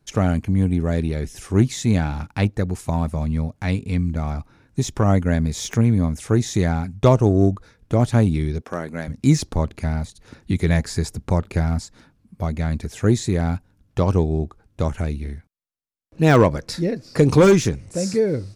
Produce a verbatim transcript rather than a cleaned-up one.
Australian Community Radio three C R eight five five on your A M dial. This program is streaming on three c r dot org dot a u. The program is podcast. You can access the podcast by going to three c r dot org dot a u. Now, Robert. Yes. Conclusions. Thank you.